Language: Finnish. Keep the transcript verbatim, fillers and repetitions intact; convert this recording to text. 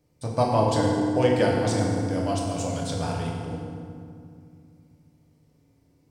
tapauksia niin oikean asiantuntijan vastaus on, että se vähän riippuu.